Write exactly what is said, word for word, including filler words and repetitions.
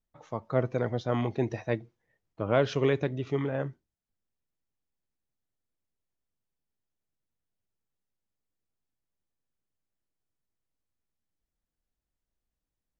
فكرت انك مثلا ممكن تحتاج تغير شغلتك دي في يوم من الايام؟